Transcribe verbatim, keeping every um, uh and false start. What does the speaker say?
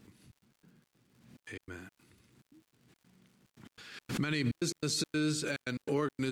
Amen. Many businesses and organizations